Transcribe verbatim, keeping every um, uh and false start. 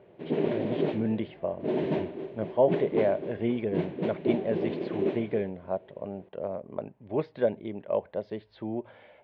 nicht mündig war. Da brauchte er Regeln, nach denen er sich zu regeln hat. Und äh, man wusste dann eben auch, dass sich zu